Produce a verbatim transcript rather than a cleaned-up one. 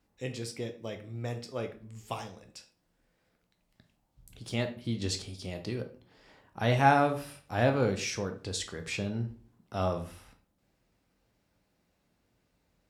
and just get like ment like violent. He can't. He just he can't do it. I have I have a short description of